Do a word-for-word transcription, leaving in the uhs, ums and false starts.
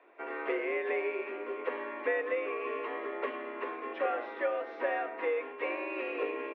Believe, believe, trust yourself, dig deep.